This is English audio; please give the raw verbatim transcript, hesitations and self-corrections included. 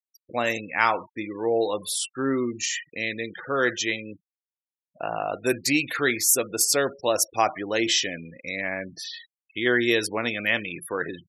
playing out the role of Scrooge and encouraging uh, the decrease of the surplus population. And here he is winning an Emmy for his